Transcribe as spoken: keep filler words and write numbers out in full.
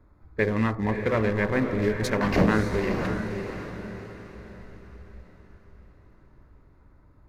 pero una atmósfera de guerra impidió que se abandonara el proyecto.